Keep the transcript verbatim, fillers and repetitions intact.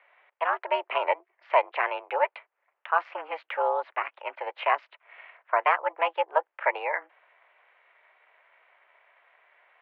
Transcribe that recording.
It ought to be painted, said Johnny Dooit, tossing his tools back into the chest, for that would make it look prettier.